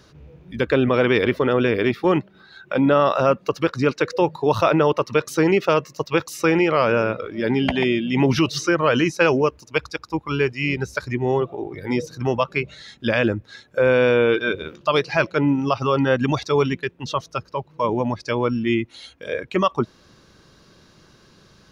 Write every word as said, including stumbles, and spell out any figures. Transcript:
اذا كان المغاربه يعرفون او لا يعرفون ان هذا التطبيق ديال تيك توك واخا انه تطبيق صيني، فهذا التطبيق الصيني راه يعني اللي اللي موجود في الصين راه ليس هو التطبيق تيك توك الذي نستخدمه يعني يستخدمه باقي العالم. بطبيعه الحال كنلاحظوا ان هذا المحتوى اللي كيتنشر في تيك توك فهو محتوى اللي كما قلت